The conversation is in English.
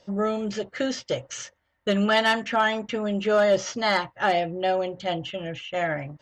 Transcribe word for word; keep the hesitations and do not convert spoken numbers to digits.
room's acoustics, then when I'm trying to enjoy a snack, I have no intention of sharing.